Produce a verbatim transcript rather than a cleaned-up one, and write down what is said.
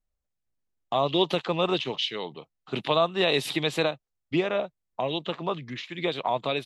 Anadolu takımları da çok şey oldu. Hırpalandı ya eski mesela. Bir ara Anadolu takımları güçlüydü gerçekten. Antalya